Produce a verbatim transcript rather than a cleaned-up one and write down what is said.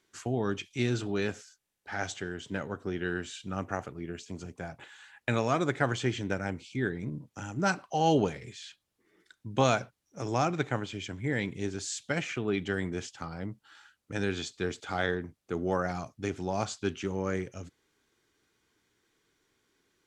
Forge is with pastors, network leaders, nonprofit leaders, things like that. And a lot of the conversation that I'm hearing, um, not always, but a lot of the conversation I'm hearing is especially during this time, and they're just, they're tired, they're wore out, they've lost the joy of